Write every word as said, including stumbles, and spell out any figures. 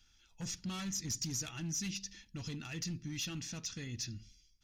Oftmals ist diese Ansicht noch in alten Büchern vertreten.